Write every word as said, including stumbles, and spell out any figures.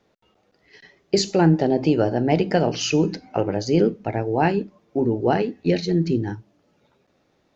És planta nativa d'Amèrica del Sud al Brasil, Paraguai, Uruguai i Argentina.